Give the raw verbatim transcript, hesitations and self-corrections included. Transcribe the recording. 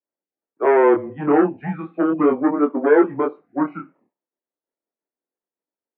Um, you know, Jesus told the woman at the well, you must worship